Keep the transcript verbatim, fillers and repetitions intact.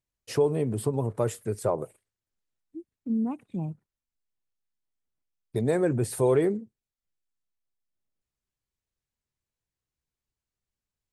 Шоны بصمغ الطاش تتصابر. نكتب. كنعمل بسفوريم.